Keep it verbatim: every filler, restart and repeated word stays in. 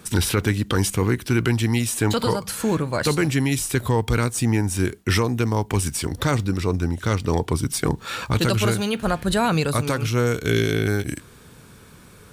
strategii państwowej, który będzie miejscem... Co to ko- za twór właśnie? To będzie miejsce kooperacji między rządem a opozycją. Każdym rządem i każdą opozycją. A Czyli także, to porozumienie ponad podziałami, rozumiem. A także... Yy,